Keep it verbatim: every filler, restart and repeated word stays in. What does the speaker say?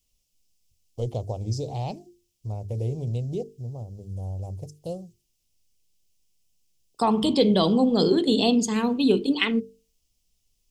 với cả quản lý dự án, mà cái đấy mình nên biết nếu mà mình à, làm caster. Còn cái trình độ ngôn ngữ thì em sao, ví dụ tiếng Anh?